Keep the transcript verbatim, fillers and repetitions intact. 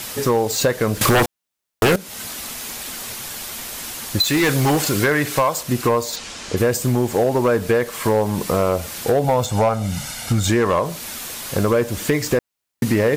little second clock here. You see it moved very fast because it has to move all the way back from uh, almost one to zero. And the way to fix that behavior